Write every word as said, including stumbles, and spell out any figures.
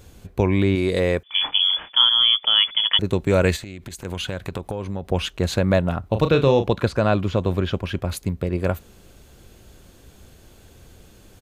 πολύ ε, το οποίο αρέσει πιστεύω σε αρκετό κόσμο όπως και σε μένα. Οπότε το podcast κανάλι τους θα το βρεις όπως είπα στην περιγραφή.